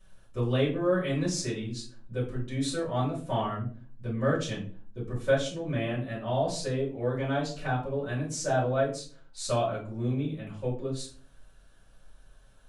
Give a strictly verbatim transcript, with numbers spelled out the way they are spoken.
The laborer in the cities, the producer on the farm, the merchant, the professional man, and all save organized capital and its satellites saw a gloomy and hopeless